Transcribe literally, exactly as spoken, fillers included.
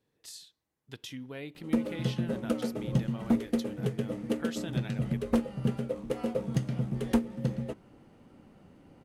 the two-way communication and not just me demoing it to an unknown person, and I don't get